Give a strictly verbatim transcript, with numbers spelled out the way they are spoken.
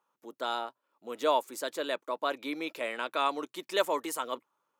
पुता, म्हज्या ऑफिसाच्या लॅपटॉपार गेमी खेळनाका म्हूण कितले फावटीं सांगप